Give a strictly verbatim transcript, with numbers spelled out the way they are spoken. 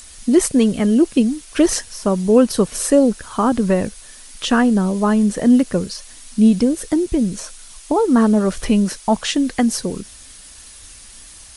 Listening and looking, Chris saw bolts of silk, hardware, china, wines and liquors, needles and pins, all manner of things auctioned and sold.